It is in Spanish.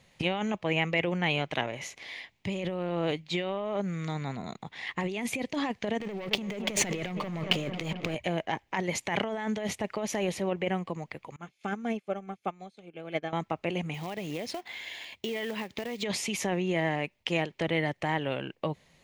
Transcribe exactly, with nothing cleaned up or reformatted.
Lo podían ver una y otra vez. Pero yo, no, no, no, no. no. Habían ciertos actores de The Walking Dead que salieron como que después, eh, a- al estar rodando esta cosa, ellos se volvieron como que con más fama y fueron más famosos y luego les daban papeles mejores y eso. Y de los actores yo sí sabía qué actor era tal o, o